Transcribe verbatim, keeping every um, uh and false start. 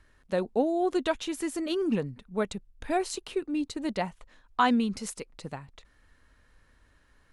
Though all the duchesses in England were to persecute me to the death, I mean to stick to that.